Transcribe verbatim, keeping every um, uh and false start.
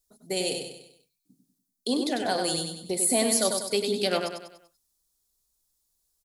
the internally the sense of taking care of